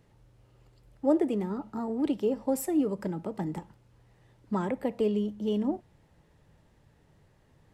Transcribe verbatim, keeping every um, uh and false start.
ಒಂದು ದಿನ ಆ ಊರಿಗೆ ಹೊಸ ಯುವಕನೊಬ್ಬ ಬಂದ. ಮಾರುಕಟ್ಟೆಯಲ್ಲಿ ಏನೋ